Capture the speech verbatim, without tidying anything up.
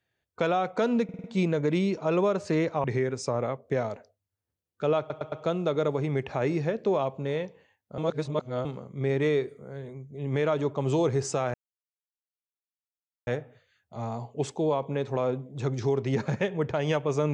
کلاکند کی نگری الور سے ڈھیر سارا پیار. کلاکند اگر وہی مٹھائی ہے تو آپ نے میرے میرا جو کمزور حصہ ہے اس کو آپ نے تھوڑا جھکجھور دیا ہے. مٹھائیاں پسند